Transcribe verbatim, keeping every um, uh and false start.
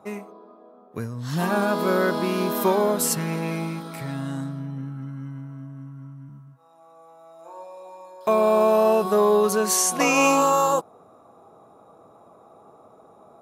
will never be forsaken. All those asleep